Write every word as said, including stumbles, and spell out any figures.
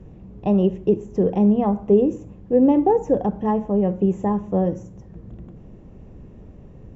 And if it's to any of these, remember to apply for your visa first.